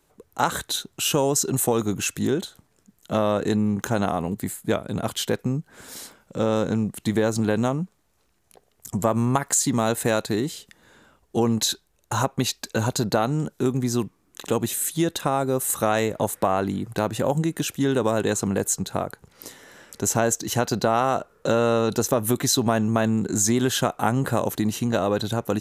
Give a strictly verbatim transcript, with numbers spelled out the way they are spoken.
acht Shows in Folge gespielt. Äh, in, keine Ahnung, wie, ja, in acht Städten, äh, in diversen Ländern. War maximal fertig und hab mich, hatte dann irgendwie so, glaube ich, vier Tage frei auf Bali. Da habe ich auch einen Gig gespielt, aber halt erst am letzten Tag. Das heißt, ich hatte da, äh, das war wirklich so mein, mein seelischer Anker, auf den ich hingearbeitet habe, weil